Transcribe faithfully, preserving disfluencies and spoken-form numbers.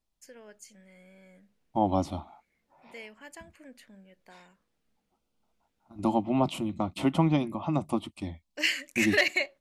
스러워지는. 어, 맞아. 네, 화장품 종류다. 너가 못 맞추니까 결정적인 거 하나 더 줄게. 이게 그래.